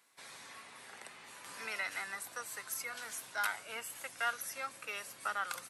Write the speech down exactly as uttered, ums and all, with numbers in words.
Miren, en esta sección está este calcio que es para los